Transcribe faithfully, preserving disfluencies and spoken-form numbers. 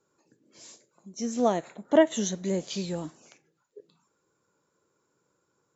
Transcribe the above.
дизлайк поправь уже блядь ее